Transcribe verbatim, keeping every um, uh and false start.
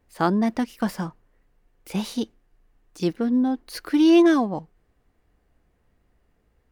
そんな時こそ、ぜひ自分の作り笑顔を